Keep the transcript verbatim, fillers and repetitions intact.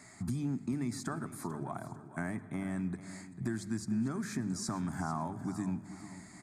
being in a startup for a while, right? And there's this notion somehow within